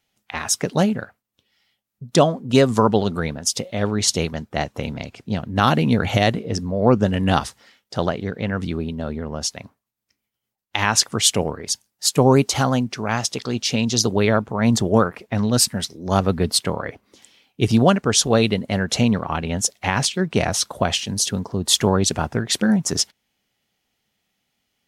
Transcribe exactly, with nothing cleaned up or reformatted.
ask it later. Don't give verbal agreements to every statement that they make. You know, nodding your head is more than enough to let your interviewee know you're listening. Ask for stories. Storytelling drastically changes the way our brains work, and listeners love a good story. If you want to persuade and entertain your audience, ask your guests questions to include stories about their experiences.